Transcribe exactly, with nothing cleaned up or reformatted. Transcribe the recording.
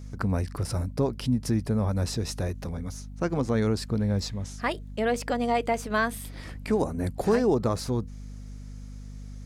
佐久間一子さんと木についてのお話をしたいと思います。佐久間さん、よろしくお願いします。はい、よろしくお願いいたします。今日はね、声を出そう、はい